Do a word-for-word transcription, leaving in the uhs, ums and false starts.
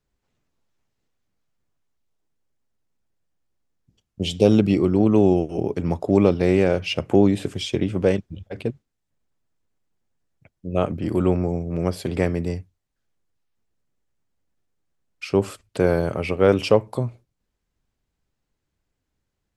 مش ده اللي بيقولوا له المقولة اللي هي شابو يوسف الشريف باين مش فاكر. لا بيقولوا م- ممثل جامد ايه. شفت آه، أشغال شقة.